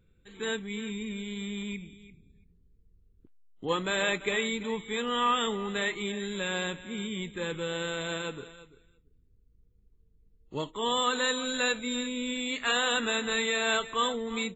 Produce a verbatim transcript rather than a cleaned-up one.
السبيل وما كيد فرعون إلا في تباب وقال الذي آمن يا قوم